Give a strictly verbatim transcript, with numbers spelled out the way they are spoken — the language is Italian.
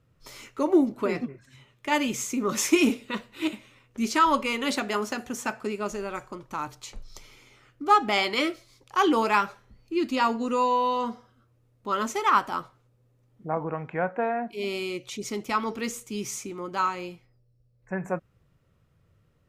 Comunque, carissimo, sì, diciamo che noi abbiamo sempre un sacco di cose da raccontarci. Va bene, allora io ti auguro buona serata L'auguro anch'io a te, e ci sentiamo prestissimo, dai. senza